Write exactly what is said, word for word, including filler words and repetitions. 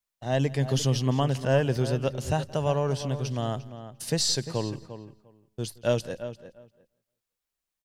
Það er líka einhver svona mannlegt eðli, þú veist, þetta, þetta var orðið svona eitthvað svona physical, þú veist, eða,